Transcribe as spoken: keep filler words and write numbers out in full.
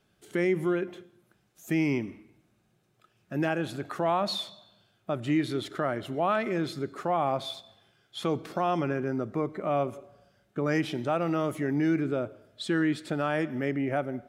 favorite theme, and that is the cross of Jesus Christ. Why is the cross so prominent in the book of Galatians? I don't know if you're new to the series tonight, maybe you haven't